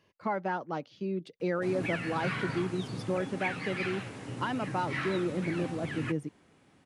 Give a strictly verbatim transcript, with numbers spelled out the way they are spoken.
carve out like huge areas of life to do these restorative activities. I'm about doing it in the middle of your busy